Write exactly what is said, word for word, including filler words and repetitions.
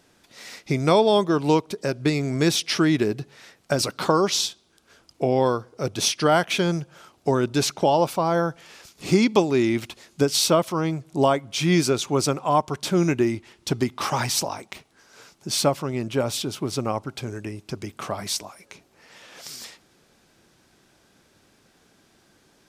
He no longer looked at being mistreated as a curse or a distraction or a disqualifier. He believed that suffering like Jesus was an opportunity to be Christ-like. The suffering injustice was an opportunity to be Christ-like.